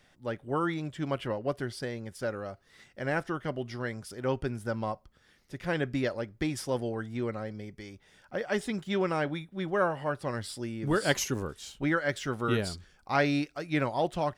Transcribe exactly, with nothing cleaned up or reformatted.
like worrying too much about what they're saying, et cetera. And after a couple drinks, it opens them up to kind of be at like base level where you and I may be. I, I think you and I, we, we wear our hearts on our sleeves. We're extroverts. We are extroverts. Yeah. I, you know, I'll talk